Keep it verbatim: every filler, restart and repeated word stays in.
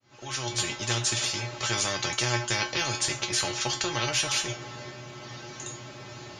aujourd'hui identifiés présentent un caractère érotique et sont fortement recherchés.